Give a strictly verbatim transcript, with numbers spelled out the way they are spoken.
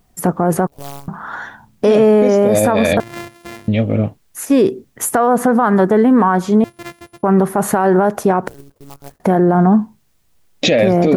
questa cosa qua. Eh, questo E stavo, è sa- mio però. sì, stavo salvando delle immagini. Quando fa salva ti apre la cartella, no? Che Certo,